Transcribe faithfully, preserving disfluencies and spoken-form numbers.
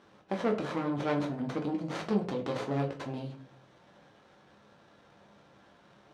I said the fine gentleman that he instinctively disliked me.